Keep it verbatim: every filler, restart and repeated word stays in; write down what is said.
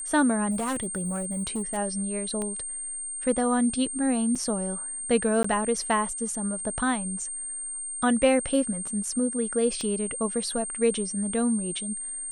Some are undoubtedly more than two thousand years old, for though on deep moraine soil, they grow about as fast as some of the pines. On bare pavements and smoothly glaciated, overswept ridges in the dome region,